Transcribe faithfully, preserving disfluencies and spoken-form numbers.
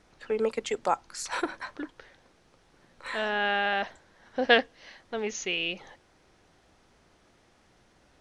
Can we make a jukebox? uh, let me see.